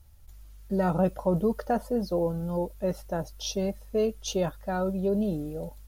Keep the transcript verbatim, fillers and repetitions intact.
La reprodukta sezono estas ĉefe ĉirkaŭ junio.